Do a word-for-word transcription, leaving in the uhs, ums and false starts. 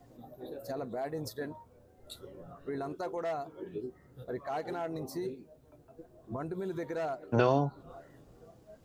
చాలా bad incident. వీళ్ళంతా కూడా మరి కాకినాడ నుంచి బంటుమిల్లి దగ్గర